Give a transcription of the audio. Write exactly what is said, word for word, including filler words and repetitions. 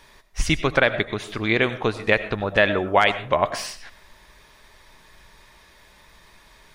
Si potrebbe costruire un cosiddetto modello white box